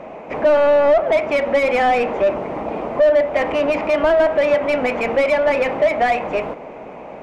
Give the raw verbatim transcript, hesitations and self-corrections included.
Школече беряйчик, коли б такі ніжки мала, то я б ними беряла, як той зайчик.